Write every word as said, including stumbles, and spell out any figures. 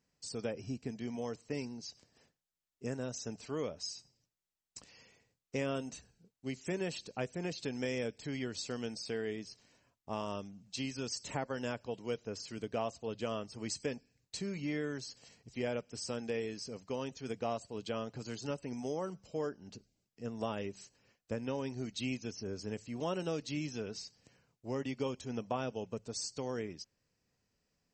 so that he can do more things in us and through us. And we finished, I finished in May a two-year sermon series, um, Jesus tabernacled with us through the Gospel of John. So we spent two years, if you add up the Sundays, of going through the Gospel of John, because there's nothing more important in life than knowing who Jesus is. And if you want to know Jesus, where do you go to in the Bible but the stories?